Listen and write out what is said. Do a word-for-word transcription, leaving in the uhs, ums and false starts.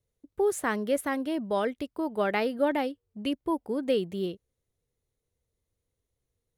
ଅପୁ ସାଙ୍ଗେ ସାଙ୍ଗେ ବଲ୍‌ଟିକୁ ଗଡ଼ାଇ ଗଡ଼ାଇ ଦୀପୁକୁ ଦେଇଦିଏ ।